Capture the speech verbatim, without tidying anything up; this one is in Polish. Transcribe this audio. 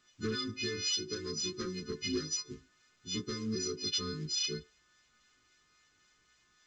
Jaki pierwszy temat zupełnie po pijacku, zupełnie zapoczając się.